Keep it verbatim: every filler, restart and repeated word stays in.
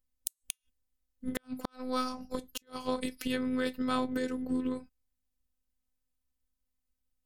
Gang kwan wang mucoko i piem ngwec ma obedo gulu.